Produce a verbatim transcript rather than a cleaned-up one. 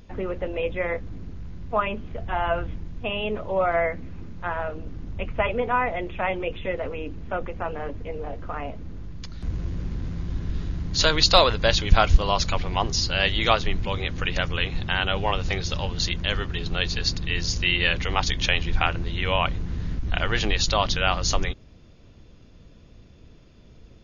with the major points of pain or um, excitement are, and try and make sure that we focus on those in the client. So we start with the best we've had for the last couple of months. Uh, you guys have been blogging it pretty heavily, and uh, one of the things that obviously everybody has noticed is the uh, dramatic change we've had in the U I. Uh, originally it started out as something